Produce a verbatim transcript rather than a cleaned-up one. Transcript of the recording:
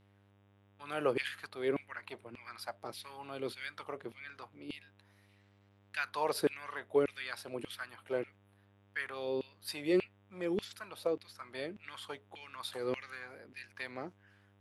uno de los viajes que estuvieron por aquí, pues, ¿no? O sea, pasó uno de los eventos, creo que fue en el dos mil catorce, no recuerdo, ya hace muchos años, claro. Pero si bien me gustan los autos también, no soy conocedor de- del tema,